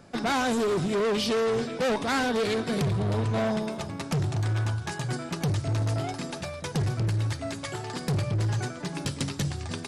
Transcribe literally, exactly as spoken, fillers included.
báyìí fi ó ṣe kó kárí mi fún wọn.